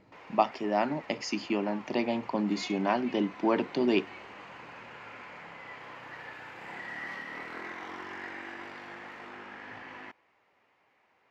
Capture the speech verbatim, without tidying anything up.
Baquedano exigió la entrega incondicional del puerto de